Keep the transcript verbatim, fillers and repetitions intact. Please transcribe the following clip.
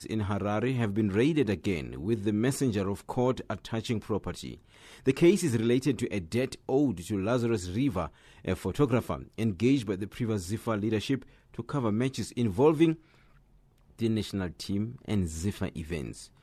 in Harare have been raided again with the messenger of court attaching property. The case is related to a debt owed to Lazarus River, a photographer engaged by the previous Ziffa leadership to cover matches involving the national team and Ziffa events.